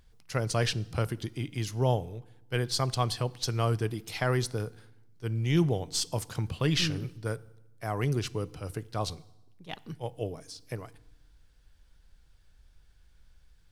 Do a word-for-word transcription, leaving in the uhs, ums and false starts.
translation perfect is wrong, but it sometimes helps to know that it carries the the nuance of completion mm. that our English word perfect doesn't. Yeah. Always. Anyway.